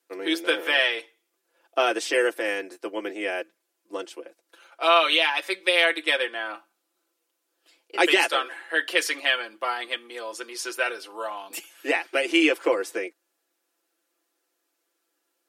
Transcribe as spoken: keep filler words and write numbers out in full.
Who's the they? Uh, the sheriff and the woman he had lunch with. Oh, yeah. I think they are together now. I Based gather. on her kissing him and buying him meals, and he says that is wrong. Yeah, but he, of course, thinks.